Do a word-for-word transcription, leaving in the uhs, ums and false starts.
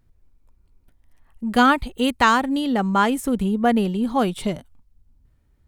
ગાંઠ એ તારની લંબાઈ સુધી બનેલી હોય છે.